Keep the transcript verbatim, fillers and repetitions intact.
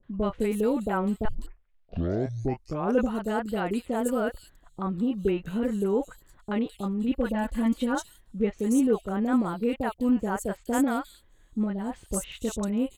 buffalo downtown बकाल भागात गाडी चालवत आम्ही बेघर लोक आणि अंमली पदार्थांच्या व्यसनी लोकांना मागे टाकून जात असताना मला स्पष्टपणे